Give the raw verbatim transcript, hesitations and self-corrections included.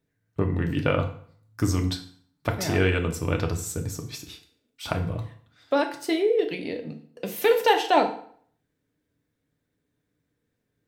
irgendwie wieder gesund. Bakterien ja. und so weiter, das ist ja nicht so wichtig. Scheinbar. Bakterien. Fünfter Stock.